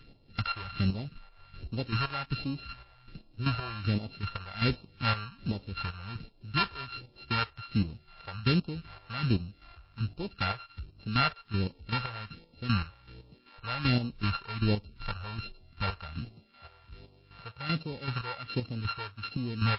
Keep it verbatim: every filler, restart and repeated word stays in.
vinden. Wat u hebt laten zien, die volgen zijn opgevallen uit en wat we zeggen is, dit is sterk bestuur. Van denken naar doen. Een podcast gemaakt door Robert Henry. Mijn naam is Eduard van Hoost Balkan. We praten over de afzet van de sterk bestuur met